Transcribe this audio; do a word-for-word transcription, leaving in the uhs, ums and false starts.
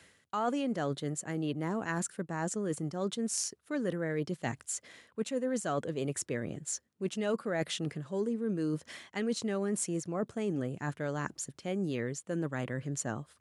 All the indulgence I need now ask for Basil is indulgence for literary defects, which are the result of inexperience, which no correction can wholly remove, and which no one sees more plainly after a lapse of ten years than the writer himself.